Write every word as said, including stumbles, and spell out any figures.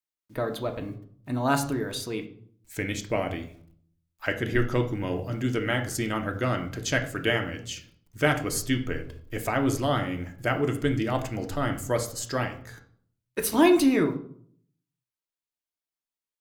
Guard's weapon, and the last three are asleep. Finished body. I could hear Kokumo undo the magazine on her gun to check for damage. That was stupid. If I was lying, that would have been the optimal time for us to strike. It's lying to you!